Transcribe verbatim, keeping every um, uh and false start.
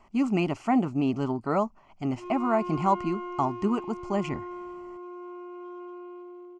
You've made a friend of me, little girl, and if ever I can help you, I'll do it with pleasure.